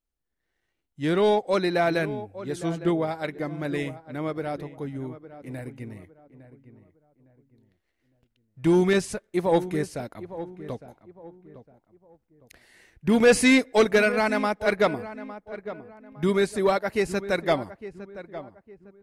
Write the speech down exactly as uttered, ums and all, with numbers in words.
yeroo ol ilaalan Yesuus duwwaa argan malee nama biraa tokkoyyuu hin argine. Duumessa ifa of keessaa qabu tokko. Duumessi ol gararraa namaatti argama. Duumessi Waaqa keessatti argama.